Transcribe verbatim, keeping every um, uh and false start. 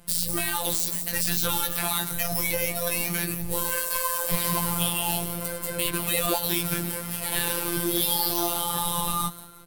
Smells, this is our time and we ain't leaving. Oh, maybe we are leaving.